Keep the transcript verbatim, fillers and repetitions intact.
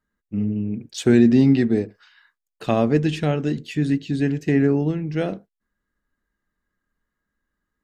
Hmm, söylediğin gibi kahve dışarıda iki yüz iki yüz elli T L olunca